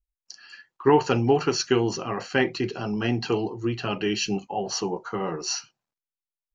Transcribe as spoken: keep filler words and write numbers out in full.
Growth and motor skills are affected and mental retardation also occurs.